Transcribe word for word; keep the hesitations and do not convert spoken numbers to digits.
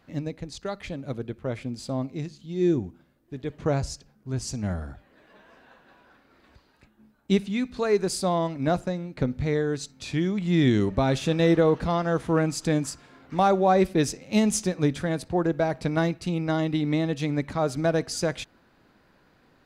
in the construction of a depression song is you, the depressed listener. If you play the song Nothing Compares to You by Sinead O'Connor, for instance, my wife is instantly transported back to nineteen ninety, managing the cosmetics section